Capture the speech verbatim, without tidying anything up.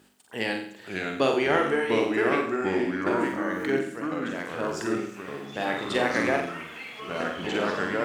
And, and but we are very, but we very, are very, very, very, very good friend, Jack Helsley. Back and Jack, I got. Back and Jack, I got.